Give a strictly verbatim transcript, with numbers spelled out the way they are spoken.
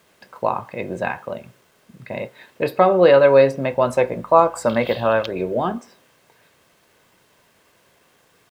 to clock exactly. Okay, there's probably other ways to make one second clock, so make it however you want.